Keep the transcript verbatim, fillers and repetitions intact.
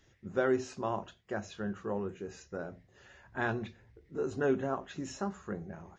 very smart gastroenterologist there. And there's no doubt he's suffering now.